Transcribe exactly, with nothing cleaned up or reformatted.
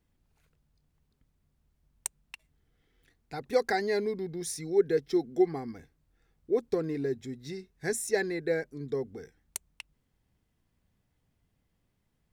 Tapioka nye nuɖuɖu si woɖe tso goma me. Wotɔnɛ le dzo dzi hesianɛ ɖe ŋdɔgbe.